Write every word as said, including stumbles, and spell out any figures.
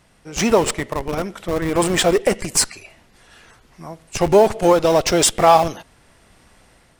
židovský problém, ktorí rozmýšľali eticky. No, čo Boh povedal a čo je správne.